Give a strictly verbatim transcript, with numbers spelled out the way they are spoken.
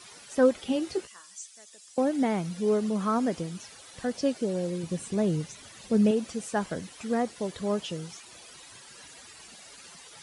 So it came to pass that the poor men who were Muhammadans, particularly the slaves, were made to suffer dreadful tortures.